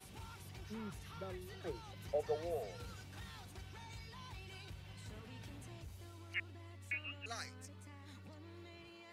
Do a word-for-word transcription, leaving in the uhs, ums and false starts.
He's done eight of the wall. Light.